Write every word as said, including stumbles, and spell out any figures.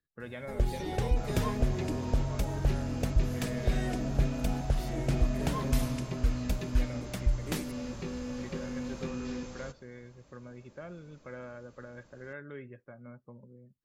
Pero ya no, ya no tengo de forma digital para, para descargarlo y ya está, no es como que